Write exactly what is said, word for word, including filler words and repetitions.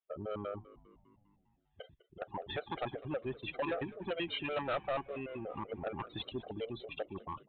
Testen kann ich hundertsechzig vorne hinten unterwegs, schneller nachfahren und achtzig Kilometer problemlos verstatten kann.